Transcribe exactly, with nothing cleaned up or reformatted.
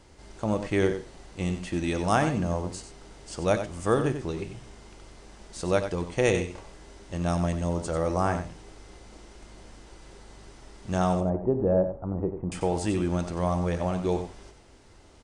come up here into the Align nodes, select vertically, select OK, and now my nodes are aligned. Now when I did that, I'm going to hit Control Z. We went the wrong way. I want to go